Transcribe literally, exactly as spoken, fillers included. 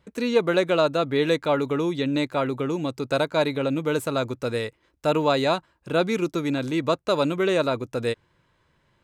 ಕ್ಷೇತ್ರೀಯ ಬೆಳೆಗಳಾದ ಬೇಳೆಕಾಳುಗಳು, ಎಣ್ಣೆಕಾಳುಗಳು ಮತ್ತು ತರಕಾರಿಗಳನ್ನು ಬೆಳೆಸಲಾಗುತ್ತದೆ. ತರುವಾಯ ರಬಿ ಋತುವಿನಲ್ಲಿ ಭತ್ತವನ್ನು ಬೆಳೆಯಲಾಗುತ್ತದೆ.